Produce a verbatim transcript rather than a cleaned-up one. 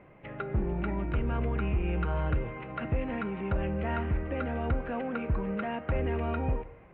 Mutima muli malo kapena nivibanda pena wauka unikonda pena wauka